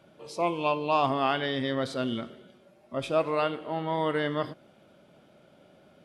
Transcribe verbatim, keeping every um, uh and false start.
صلى الله عليه وسلم. وشر الأمور محدثاتها